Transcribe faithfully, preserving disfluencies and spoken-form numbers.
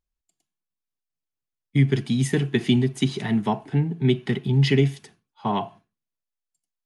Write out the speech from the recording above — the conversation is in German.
Über dieser befindet sich ein Wappen mit der Inschrift „H.